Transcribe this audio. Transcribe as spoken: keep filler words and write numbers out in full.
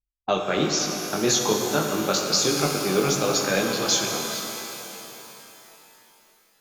El país, a més compta amb estacions repetidores de les cadenes nacionals.